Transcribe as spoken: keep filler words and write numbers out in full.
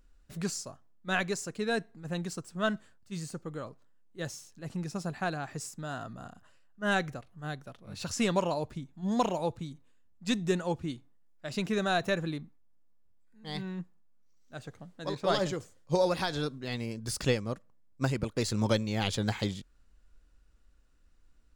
في قصة مع قصة كذا مثلا قصة سوبرمان تيجي سوبر جيرل يس لكن قصصها الحالة أحس ما ما ما أقدر ما أقدر الشخصية مرة أو بي مرة أو بي جدا أو بي عشان كذا ما تعرف اللي إيه. لا شكرا والله شوف هو أول حاجة يعني ديسكليمر ما هي بلقيس المغنية عشان نحج